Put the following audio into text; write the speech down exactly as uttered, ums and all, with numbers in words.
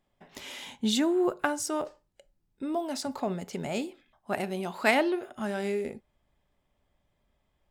Jo, alltså många som kommer till mig, och även jag själv har jag ju